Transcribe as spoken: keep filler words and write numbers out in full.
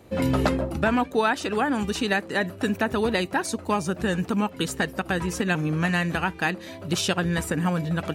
Bamako ashirwan ondishila tentata wala ita sukwaza tentmoqis taqadi salam min manan raqal dishgal nasan hawan